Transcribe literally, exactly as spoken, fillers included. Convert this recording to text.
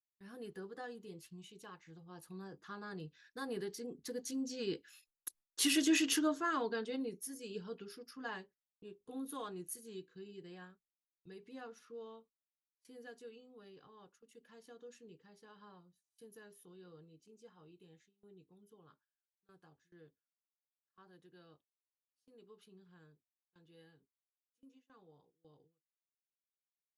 然后你得不到一点情绪价值的话，从那他那里，那你的经这个经济其实就是吃个饭。我感觉你自己以后读书出来，你工作你自己可以的呀，没必要说现在就因为哦出去开销都是你开销哈，现在所有你经济好一点是因为你工作了，那导致他的这个心理不平衡，感觉经济上我我我